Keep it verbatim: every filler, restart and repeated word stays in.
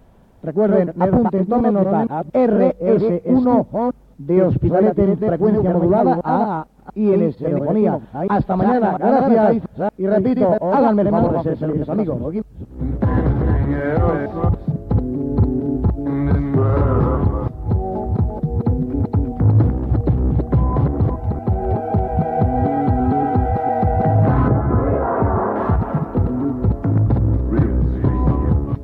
Recuerden, apunten, tomen nota, R S uno de Hospitalet en frecuencia modulada a y en telefonía. Hasta mañana, gracias. Y repito, háganme el favor de ser felices, amigos.